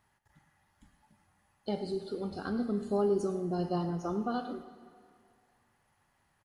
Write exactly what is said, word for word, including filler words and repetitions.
Er besuchte unter anderem Vorlesungen bei Werner Sombart und